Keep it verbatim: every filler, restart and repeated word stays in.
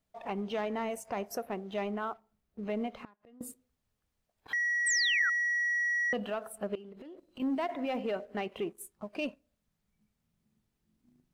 angina is, types of angina, when it happens, the drugs available. In that we are here, nitrates. Okay.